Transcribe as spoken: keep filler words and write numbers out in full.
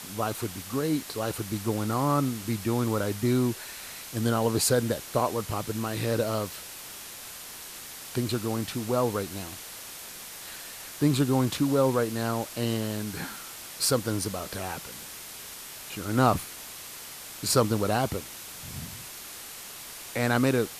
life would be great, life would be going on, be doing what I do. And then all of a sudden that thought would pop in my head of, things are going too well right now. Things are going too well right now, and something's about to happen. Sure enough, something would happen. And I made a